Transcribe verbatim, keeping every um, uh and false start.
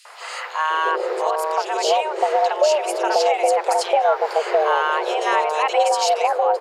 Вот, споживачів, тому що він старожирюється постійно, і навіть є стічний ход.